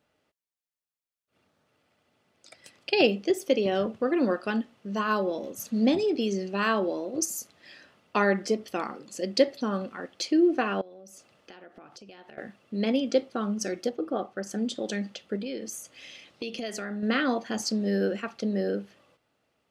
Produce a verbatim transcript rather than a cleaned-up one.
Okay, this video we're going to work on vowels. Many of these vowels are diphthongs. A diphthong are two vowels that are brought together. Many diphthongs are difficult for some children to produce because our mouth has to move, have to move